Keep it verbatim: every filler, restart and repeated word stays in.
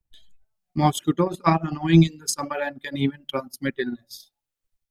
Mosquitoes are annoying in the summer and can even transmit illness.